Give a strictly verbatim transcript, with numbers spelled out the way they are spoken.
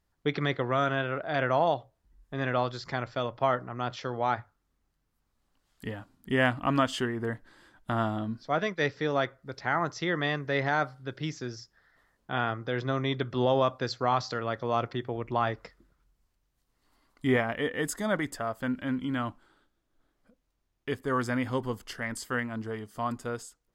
we can make a run at it, at it all, and then it all just kind of fell apart, and I'm not sure why. Yeah, yeah, I'm not sure either. Um, so I think they feel like the talent's here, man. They have the pieces. Um, there's no need to blow up this roster like a lot of people would like. Yeah, it, it's going to be tough. And, and, you know, if there was any hope of transferring Andreu Fontes,